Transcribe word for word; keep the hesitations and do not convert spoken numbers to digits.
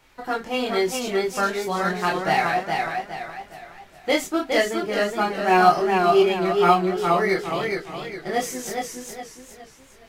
campaign is students first learn how to bear it. This book doesn't give a fuck about alleviating your problem or your pain. And this is, this is,